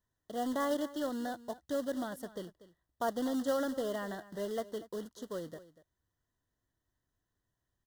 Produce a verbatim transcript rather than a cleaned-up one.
രണ്ടായിരത്തി ഒന്ന് ഒക്ടോബർ മാസത്തിൽ പതിനഞ്ചോളം പേരാണ് വെള്ളത്തിൽ ഒലിച്ചുപോയത്.